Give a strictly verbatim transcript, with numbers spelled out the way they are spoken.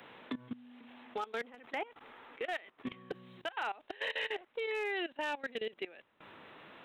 Want to learn how to play it? Good. So, here's how we're going to do it.